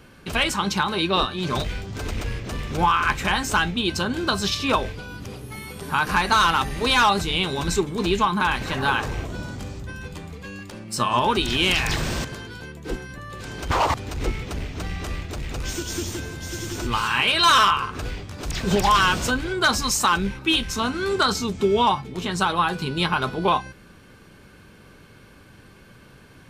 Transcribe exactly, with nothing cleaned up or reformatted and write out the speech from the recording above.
非常强的一个英雄。哇，全闪避真的是秀！他开大了不要紧，我们是无敌状态。现在走你！来啦！哇，真的是闪避真的是多，无限赛罗还是挺厉害的，不过。